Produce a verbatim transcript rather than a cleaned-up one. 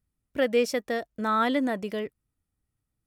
പ്രദേശത്ത് നാല് നദികൾ